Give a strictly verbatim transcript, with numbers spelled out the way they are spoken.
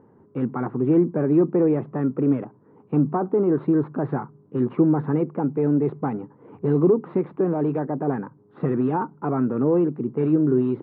El Palafrugell perdió, pero ya está en primera. Empate en el Sils Casà, el Xum Massanet campeón de España. El Grup sexto en la Liga Catalana. Cervià abandonó el Criterium Luis